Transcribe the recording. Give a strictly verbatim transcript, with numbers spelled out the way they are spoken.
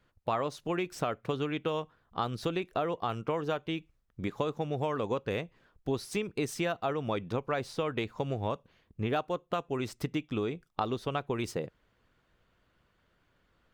পাৰস্পৰিক স্বাৰ্থজড়িত আঞ্চলিক আৰু আন্তৰ্জাতিক বিষয়সমূহৰ লগতে পশ্চিম এছিয়া আৰু মধ্যপ্ৰাচ্যৰ দেশসমূহত নিৰাপত্তা পৰিস্থিতিক লৈ আলোচনা কৰিছে।